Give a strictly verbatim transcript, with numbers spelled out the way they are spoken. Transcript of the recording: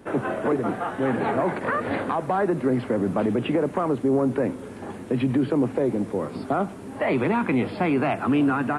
Wait a minute, wait a minute. Okay. I'll buy the drinks for everybody, but you got to promise me one thing. That you do some of Fagin for us, huh? David, how can you say that? I mean, I...